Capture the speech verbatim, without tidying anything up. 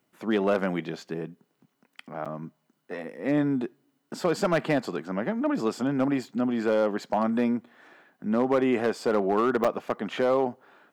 three eleven we just did. Um, and so I semi-canceled it because I'm like, nobody's listening. Nobody's nobody's uh, responding. Nobody has said a word about the fucking show.